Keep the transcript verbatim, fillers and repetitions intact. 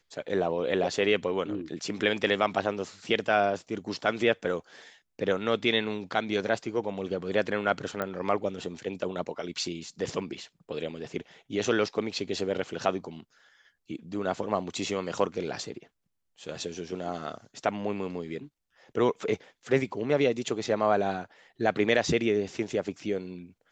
O sea, en, la, en la serie, pues bueno, mm. simplemente les van pasando ciertas circunstancias, pero, pero no tienen un cambio drástico como el que podría tener una persona normal cuando se enfrenta a un apocalipsis de zombies, podríamos decir. Y eso en los cómics sí que se ve reflejado y, con, y de una forma muchísimo mejor que en la serie. O sea, eso es una... Está muy, muy, muy bien. Pero, eh, Freddy, ¿cómo me habías dicho que se llamaba la, la primera serie de ciencia ficción